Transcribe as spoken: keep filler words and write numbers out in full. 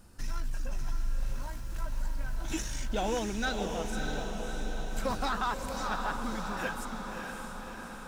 Ya oğlum ne korkarsın ya?